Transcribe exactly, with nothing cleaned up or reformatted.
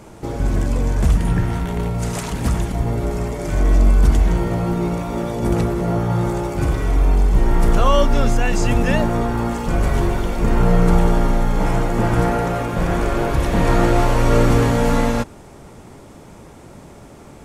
Ne oldun sen şimdi?